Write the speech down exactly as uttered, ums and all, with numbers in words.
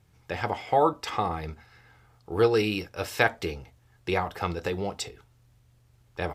They have a hard time really affecting the outcome that they want to. They have